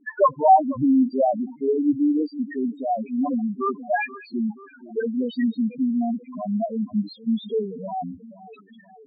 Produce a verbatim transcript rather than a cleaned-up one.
couple of these uh, before you do this, because uh, you want to go back to the regulations and treatment on that and the